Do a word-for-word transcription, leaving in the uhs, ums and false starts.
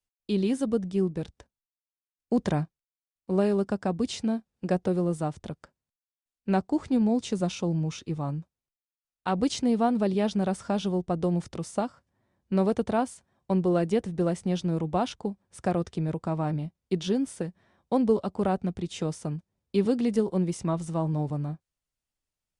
Элизабет Гилберт. Утро. Лейла, как обычно, готовила завтрак. На кухню молча зашел муж Иван. Обычно Иван вальяжно расхаживал по дому в трусах, но в этот раз он был одет в белоснежную рубашку с короткими рукавами и джинсы, он был аккуратно причесан, и выглядел он весьма взволнованно.